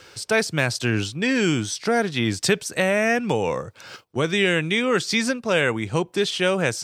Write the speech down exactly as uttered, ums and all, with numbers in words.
Dice Masters, news, strategies, tips, and more. Whether you're a new or seasoned player, we hope this show has